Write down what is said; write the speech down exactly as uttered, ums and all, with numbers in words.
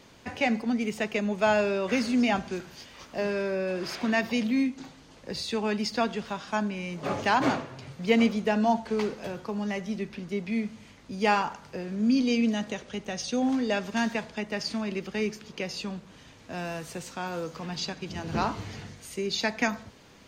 Comment on dit les sakem? On va euh, résumer un peu euh, ce qu'on avait lu sur l'histoire du Chacham et du Tam. Bien évidemment que, euh, comme on l'a dit depuis le début, il y a euh, mille et une interprétations. La vraie interprétation et les vraies explications, euh, ça sera euh, quand Mashiach y viendra. C'est chacun